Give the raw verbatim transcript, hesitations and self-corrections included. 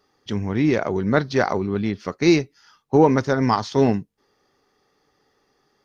الجمهورية أو المرجع أو الولي الفقيه هو مثلا معصوم،